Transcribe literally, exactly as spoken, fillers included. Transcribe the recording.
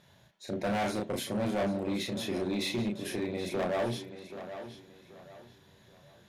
Centenars de persones van morir sense judici ni procediments legals